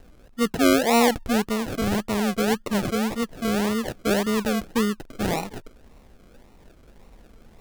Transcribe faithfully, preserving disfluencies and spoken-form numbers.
The two old people sat on big cushions with hands folded and feet crossed.